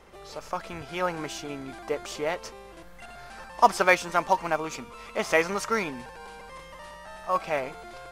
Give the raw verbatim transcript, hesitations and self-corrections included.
It's a fucking healing machine, you dipshit. Observations on Pokemon evolution. It says on the screen. Okay.